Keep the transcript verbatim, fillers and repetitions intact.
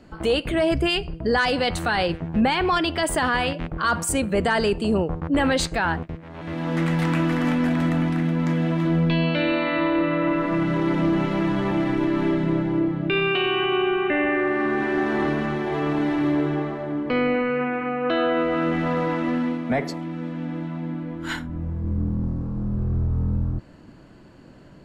देख रहे थे लाइव एट फाइव। मैं मोनिका सहाय आपसे विदा लेती हूँ। नमस्कार। नेक्स्ट।